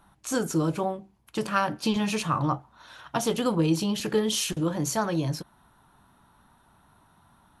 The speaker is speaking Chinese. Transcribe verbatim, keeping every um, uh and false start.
自责中，就他精神失常了，而且这个围巾是跟蛇很像的颜色。